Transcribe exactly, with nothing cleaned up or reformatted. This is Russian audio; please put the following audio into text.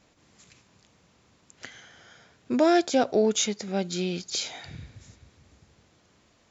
батя учит водить